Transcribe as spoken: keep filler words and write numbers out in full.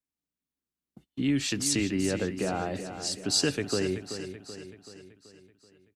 You should see the other guy, specifically